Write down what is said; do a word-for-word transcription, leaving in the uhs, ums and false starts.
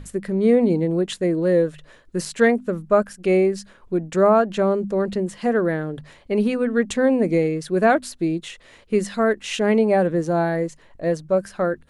the communion in which they lived. The strength of Buck's gaze would draw John Thornton's head around, and he would return the gaze without speech, his heart shining out of his eyes as Buck's heart